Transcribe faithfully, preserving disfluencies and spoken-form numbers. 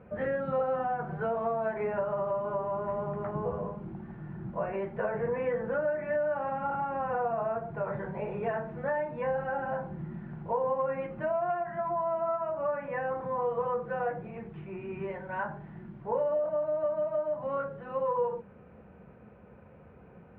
Зоря, ой, тоже не зоря, тоже не ясная, ой, тоже моя молода дівчина.